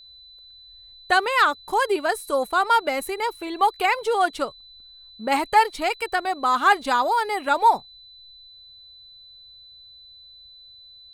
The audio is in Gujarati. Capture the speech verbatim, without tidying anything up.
તમે આખો દિવસ સોફામાં બેસીને ફિલ્મો કેમ જુઓ છો? બહેતર છે કે તમે બહાર જાઓ અને રમો!